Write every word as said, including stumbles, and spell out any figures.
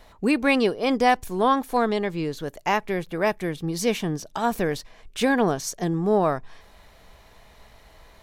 We bring you in-depth, long-form interviews with actors, directors, musicians, authors, journalists, and more.